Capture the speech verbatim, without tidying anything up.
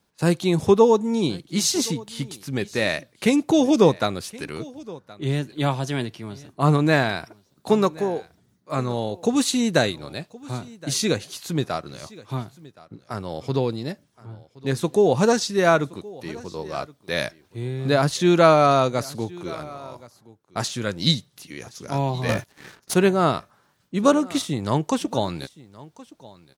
最近歩道に石引き詰めて健康歩道ってあの知ってる？えいや初めて聞きました。あのねこんなこうあの拳台のね、はい、石が引き詰めてあるのよ、はい、あの歩道にね、はい、でそこを裸足で歩くっていう歩道があって、で足裏がすごくあの足裏にいいっていうやつがあって、あ、はい、それが茨城市に何か所かあんねん。